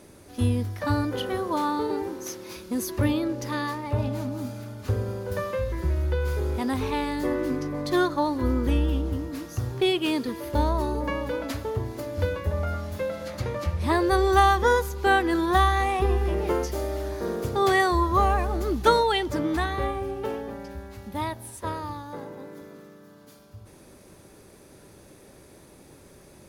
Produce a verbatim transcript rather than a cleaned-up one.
Few country ones in springtime, and a hand to hold the leaves begin to fall, and the lovers burning light will warm the winter night. That's all.